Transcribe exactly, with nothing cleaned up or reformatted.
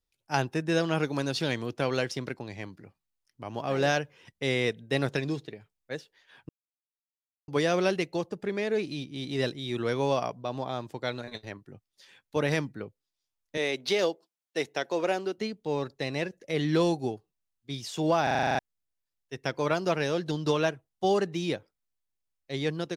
Antes de dar una recomendación, a mí me gusta hablar siempre con ejemplos. Vamos a Vale. hablar eh, de nuestra industria, ¿ves? Voy a hablar de costos primero y, y, y, de, y luego a, vamos a enfocarnos en el ejemplo. Por ejemplo, eh, Yelp te está cobrando a ti por tener el logo visual. Te está cobrando alrededor de un dólar por día. Ellos no te